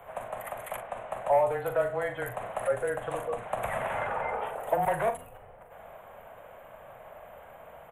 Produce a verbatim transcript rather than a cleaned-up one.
Oh, there's a Dark Voyager right there, Chalupa. Oh my god.